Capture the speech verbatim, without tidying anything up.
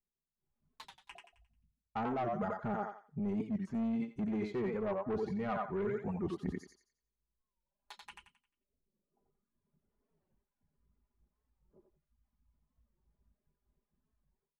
Alágbàká ní ibi tí iléeṣẹ́ ìjọba pọ̀ sí ní Àkúrẹ́, Ondo State.